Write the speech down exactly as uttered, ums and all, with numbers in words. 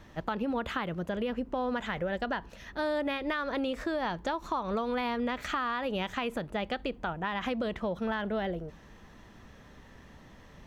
แต่ตอนที่โมดถ่ายเดี๋ยวโมจะเรียกพี่โป้มาถ่ายด้วยแล้วก็แบบเออแนะนำอันนี้คือแบบเจ้าของโรงแรมนะคะอะไรเงี้ยใครสนใจก็ติดต่อได้แล้วให้เบอร์โทรข้างล่างด้วยอะไรเงี้ย